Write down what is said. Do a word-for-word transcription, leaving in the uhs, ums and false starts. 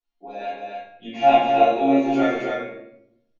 where you can have all of the dragon